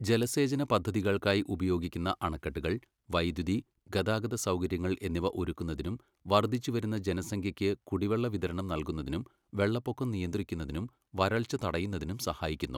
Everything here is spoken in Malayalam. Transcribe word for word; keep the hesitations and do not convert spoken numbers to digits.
ജലസേചന പദ്ധതികൾക്കായി ഉപയോഗിക്കുന്ന അണക്കെട്ടുകൾ, വൈദ്യുതി, ഗതാഗത സൗകര്യങ്ങൾ എന്നിവ ഒരുക്കുന്നതിനും വർദ്ധിച്ചുവരുന്ന ജനസംഖ്യയ്ക്ക് കുടിവെള്ള വിതരണം നൽകുന്നതിനും വെള്ളപ്പൊക്കം നിയന്ത്രിക്കുന്നതിനും വരൾച്ച തടയുന്നതിനും സഹായിക്കുന്നു.